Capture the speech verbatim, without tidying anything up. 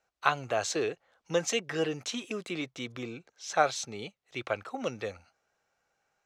आं दासो मोनसे गोरोन्थि इउटिलिटि बिल चार्जनि रिफान्डखौ मोनदों।